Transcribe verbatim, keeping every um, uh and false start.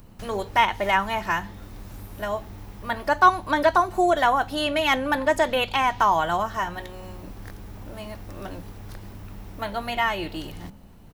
หนูแตะไปแล้วไงคะแล้วมันก็ต้องมันก็ต้องพูดแล้วอะพี่ไม่งั้นมันก็จะเดทแอร์ต่อแล้วอะค่ะมันไม่มันมันก็ไม่ได้อยู่ดีค่ะ